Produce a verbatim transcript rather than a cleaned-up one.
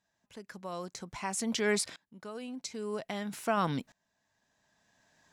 applicable to passengers going to and from